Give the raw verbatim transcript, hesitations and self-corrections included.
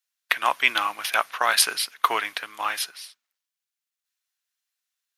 cannot be known without prices according to Mises.